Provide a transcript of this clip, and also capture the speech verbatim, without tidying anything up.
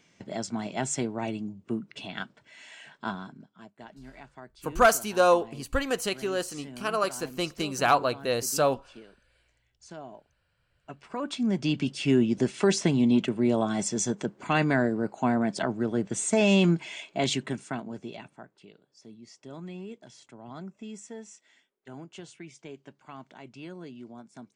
as my essay writing boot camp. Um, I've gotten your F R Q. For Presti, though, he's pretty meticulous, and he kind of likes to think things out like this. So, so approaching the D B Q, you, the first thing you need to realize is that the primary requirements are really the same as you confront with the F R Q. So you still need a strong thesis. Don't just restate the prompt. Ideally, you want something